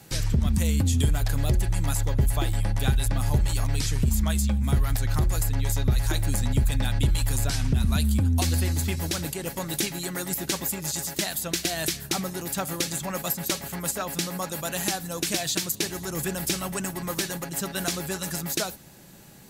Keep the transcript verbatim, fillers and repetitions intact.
My page, do not come up to me, my squad will fight you. God is my homie, I'll make sure he smites you. My rhymes are complex and yours are like haikus, and you cannot beat me cause I am not like you. All the famous people wanna get up on the T V and release a couple C Ds just to tap some ass. I'm a little tougher and just wanna bust some supper for myself and my mother, but I have no cash. I'ma spit a little venom till I'm winning with my rhythm, but until then I'm a villain cause I'm stuck.